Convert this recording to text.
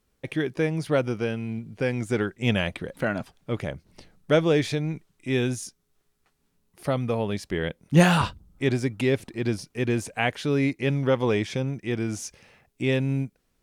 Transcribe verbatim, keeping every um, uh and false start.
accurate things rather than things that are inaccurate. Fair enough. Okay. Revelation is from the Holy Spirit. Yeah. It is a gift. It is it is actually in Revelation. It is in